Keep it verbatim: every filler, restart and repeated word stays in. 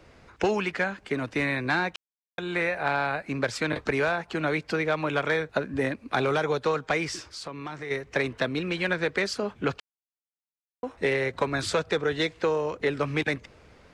públicas que no tienen nada que darle a inversiones privadas que uno ha visto, digamos, en la red de, a lo largo de todo el país. Son más de treinta mil millones de pesos los que eh, comenzó este proyecto el dos mil veinte.